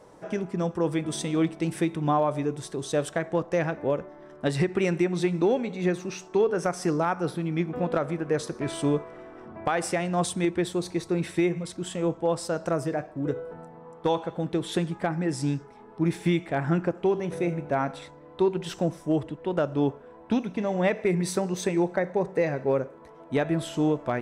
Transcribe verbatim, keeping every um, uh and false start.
Aquilo que não provém do Senhor e que tem feito mal à vida dos teus servos, cai por terra agora. Nós repreendemos em nome de Jesus todas as ciladas do inimigo contra a vida desta pessoa. Pai, se há em nosso meio pessoas que estão enfermas, que o Senhor possa trazer a cura. Toca com teu sangue carmesim, purifica, arranca toda a enfermidade, todo o desconforto, toda a dor. Tudo que não é permissão do Senhor cai por terra agora. E abençoa, Pai.